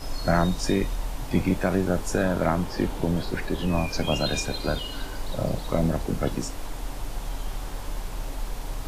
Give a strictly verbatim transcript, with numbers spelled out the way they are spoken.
v rámci digitalizace, v rámci průmyslu čtyři tečka nula třeba za deset let kolem roku dva tisíce.